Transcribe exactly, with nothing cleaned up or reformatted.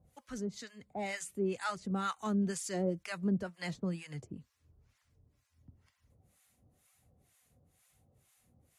position as the Al-Shamaa on this uh, government of national unity?